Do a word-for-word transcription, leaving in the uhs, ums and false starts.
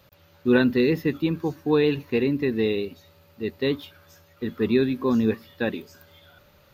Durante ese tiempo fue el gerente de "The Tech", el periódico universitario.